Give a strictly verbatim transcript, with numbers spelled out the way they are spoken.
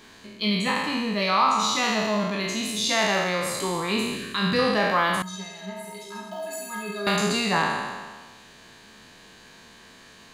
in exactly who they are, to share their vulnerabilities, to share their real stories, and build their brand and share their message. And obviously when you're going to do that,